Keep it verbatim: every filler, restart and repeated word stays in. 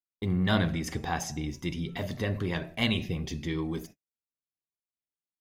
In none of these capacities did he evidently have anything to do with